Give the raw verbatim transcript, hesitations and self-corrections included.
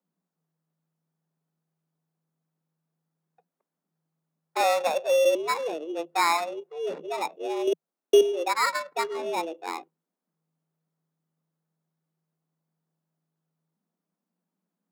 Ờ, vậy thì á, thì được trời ví dụ như lại gì đó cho hay là được trời.